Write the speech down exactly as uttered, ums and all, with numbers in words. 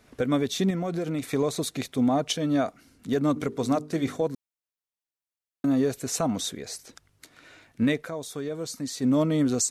Prema većini modernih filosofskih tumačenja, jedna od prepoznatljivih odlika jeste samosvijest. Ne kao svojevrsni sinonim za